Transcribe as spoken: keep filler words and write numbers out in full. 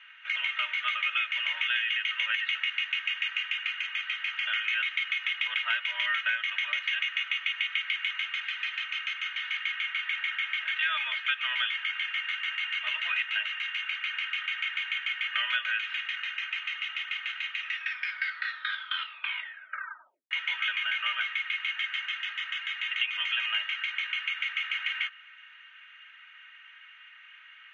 उनका उनका लेवल को নহ'লে ৰিলেটো লগাই দিছোঁ আৰু ইয়াত বহুত হাই পাৱাৰ ডায়োড লগোৱা হৈছে এতিয়া মসফেট নৰ্মেল অলপো হিট নাই নৰ্মেল হৈ আছে প্ৰব্লেম নাই নৰ্মেল হিটিং প্ৰব্লেম নাই